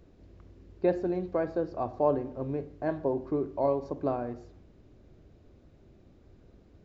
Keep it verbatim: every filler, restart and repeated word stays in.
Gasoline prices are falling amid ample crude oil supplies